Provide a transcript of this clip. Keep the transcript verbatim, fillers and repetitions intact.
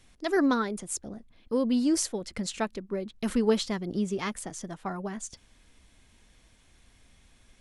Never mind, said Spilett. It will be useful to construct a bridge if we wish to have an easy access to the far west.